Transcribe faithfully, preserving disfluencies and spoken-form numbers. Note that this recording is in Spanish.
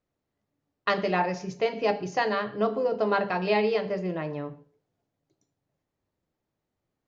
Ante la resistencia pisana no pudo tomar Cagliari antes de un año.